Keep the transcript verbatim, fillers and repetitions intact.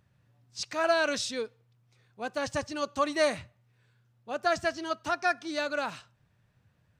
力ある主、私たちの砦、私たちの高き櫓、